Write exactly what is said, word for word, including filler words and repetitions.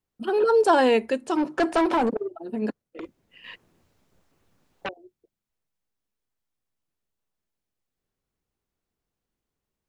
상남자의 끝장, 끝장판이라는 생각.